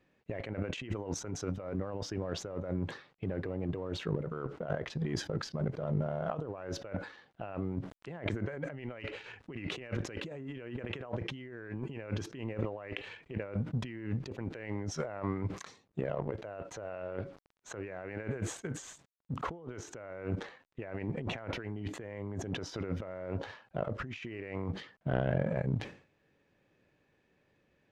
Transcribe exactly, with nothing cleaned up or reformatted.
yeah, kind of achieve a little sense of uh, normalcy more so than, you know, going indoors for whatever uh, activities folks might have done uh, otherwise. But um, yeah, because then, I mean, like when you camp, it's like, yeah, you know, you got to get all the gear and, you know, just being able to like, you know, do different things, um, you know, with that. Uh, so yeah, I mean, it, it's, it's cool just, uh, yeah, I mean, encountering new things and just sort of uh, uh, appreciating uh, and